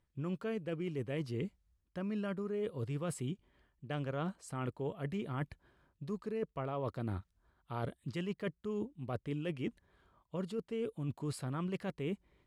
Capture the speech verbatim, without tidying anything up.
ᱱᱚᱝᱠᱟᱭ ᱫᱟᱹᱵᱤ ᱞᱮᱫᱟᱭ ᱡᱮ ᱛᱟᱢᱤᱞᱱᱟᱲᱩ ᱨᱮ ᱚᱫᱷᱤᱵᱟᱥᱤ ᱰᱟᱝᱨᱟ ᱥᱟᱸᱲ ᱠᱚ ᱟᱹᱰᱤ ᱟᱸᱴ ᱫᱩᱠᱨᱮ ᱯᱟᱲᱟᱣ ᱟᱠᱟᱱᱟ ᱟᱨ ᱡᱟᱞᱞᱤᱠᱟᱴᱴᱩ ᱵᱟᱹᱛᱤᱞ ᱞᱟᱹᱜᱤᱫ ᱚᱨᱡᱚᱛᱮ ᱩᱱᱠᱩ ᱥᱟᱱᱟᱢ ᱞᱮᱠᱟᱛᱮ